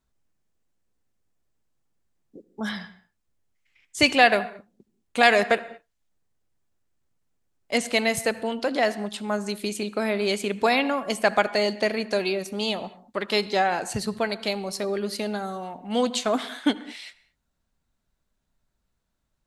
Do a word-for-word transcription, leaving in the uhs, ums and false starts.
Sí, claro, claro, pero es que en este punto ya es mucho más difícil coger y decir, bueno, esta parte del territorio es mío, porque ya se supone que hemos evolucionado mucho.